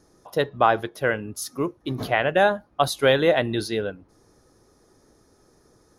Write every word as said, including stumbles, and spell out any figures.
Adopted by Veterans Group in Canada, Australia and New Zealand.